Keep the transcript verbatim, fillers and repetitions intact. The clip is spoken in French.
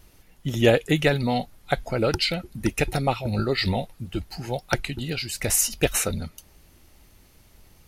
Il y a également Aqualodge, des catamarans-logements de pouvant accueillir jusqu'à six personnes.